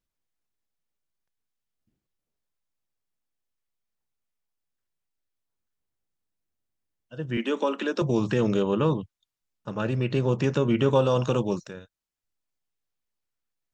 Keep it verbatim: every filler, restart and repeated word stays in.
अरे video call के लिए तो बोलते होंगे वो लोग। हमारी मीटिंग होती है तो वीडियो कॉल ऑन करो बोलते हैं।